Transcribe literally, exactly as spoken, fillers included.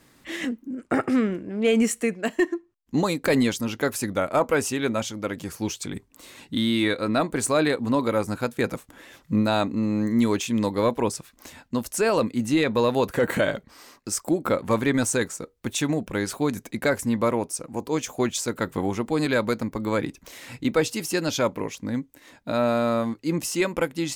Мне не стыдно. Мы, конечно же, как всегда, опросили наших дорогих слушателей. И нам прислали много разных ответов на не очень много вопросов. Но в целом идея была вот какая. Скука во время секса. Почему происходит и как с ней бороться? Вот очень хочется, как вы уже поняли, об этом поговорить. И почти все наши опрошенные, э, им всем практически